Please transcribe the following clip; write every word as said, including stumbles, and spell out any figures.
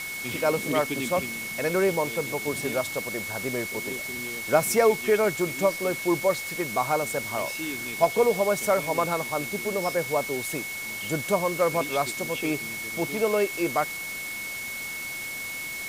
ঠিক আলোচনাৰ পিছত এনেদৰেই মন্তব্য কৰিছিল ৰাষ্ট্ৰপতি ভ্লাদিমিৰ পুটিনে ৰাছিয়া ইউক্ৰেইনৰ যুদ্ধক লৈ পূৰ্বৰ স্থিতিত বাহাল আছে ভাৰত সকলো সমস্যাৰ সমাধান শান্তিপূৰ্ণভাৱে হোৱাটো উচিত যুদ্ধ সন্দৰ্ভত ৰাষ্ট্ৰপতি পুটিনলৈ এই বাৰ্তা